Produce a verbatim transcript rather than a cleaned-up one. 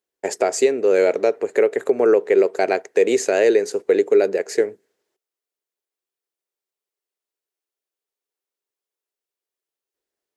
está haciendo de verdad, pues creo que es como lo que lo caracteriza a él en sus películas de acción.